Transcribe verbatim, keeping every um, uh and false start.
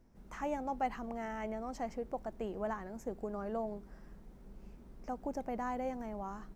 ถ้ายังต้องไปทำงานยังต้องใช้ชีวิตปกติเวลาอ่านหนังสือกูน้อยลงแล้วกูจะไปได้ได้ยังไงวะ